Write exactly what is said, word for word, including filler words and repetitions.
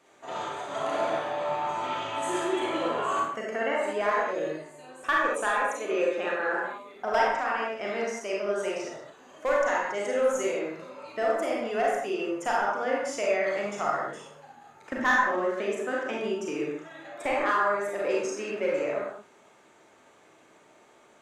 The Kodak V I A, pocket-sized video camera, electronic image stabilization, four-time digital zoom, built-in U S B to upload, share, and charge. Compatible with Facebook and YouTube, ten hours of H D video.